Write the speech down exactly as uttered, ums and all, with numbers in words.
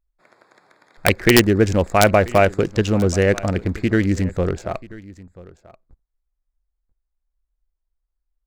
I created the original five by five foot digital mosaic on a computer using Photoshop.